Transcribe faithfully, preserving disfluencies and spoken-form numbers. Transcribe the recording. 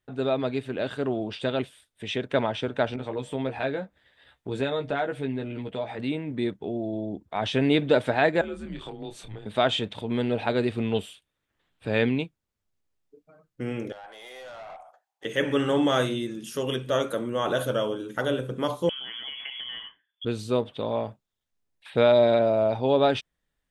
لحد بقى ما جه في الاخر واشتغل في شركه مع شركه عشان يخلصوا هم الحاجه. وزي ما انت عارف ان المتوحدين بيبقوا عشان يبدأ في حاجه لازم يخلصها، ما ينفعش تاخد منه الحاجه دي في النص. فاهمني؟ امم يعني ايه، يحبوا ان هم الشغل بتاعه يكملوه على الاخر، او الحاجه اللي في دماغهم. بالظبط اه. فهو بقى